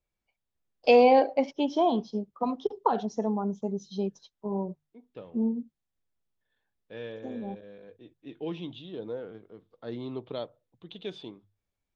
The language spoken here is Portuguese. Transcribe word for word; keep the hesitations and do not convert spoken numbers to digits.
Eu, eu fiquei, gente, como que pode um ser humano ser desse jeito? Tipo, Então, hum, sei lá. é, e- e hoje em dia, né, aí indo pra... Por que que assim?